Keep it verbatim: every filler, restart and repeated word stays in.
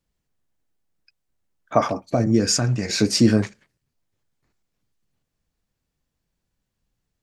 哈哈，半夜三点十七分。